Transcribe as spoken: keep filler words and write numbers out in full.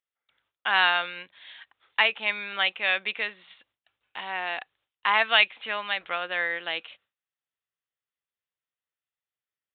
Um, I came like uh, because uh, I have like still my brother like